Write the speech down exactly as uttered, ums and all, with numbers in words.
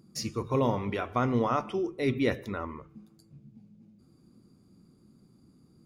Messico, Colombia, Vanuatu e Vietnam.